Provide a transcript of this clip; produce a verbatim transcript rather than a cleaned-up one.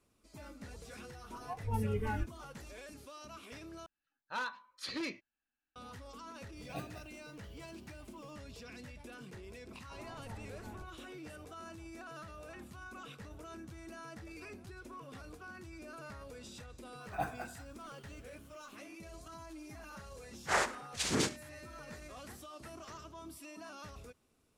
ها تشي يا مريم يا الكفوش عني تهنين بحياتي افرحي الغالية والفرح كبر البلادي انتبوها الغالية والشطار في سماتك افرحي الغالية والشطار في سماتك الصبر أعظم سلاح